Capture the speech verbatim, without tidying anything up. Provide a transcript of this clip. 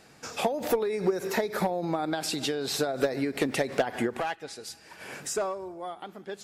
hopefully with take-home uh, messages uh, that you can take back to your practices. So uh, I'm from Pittsburgh.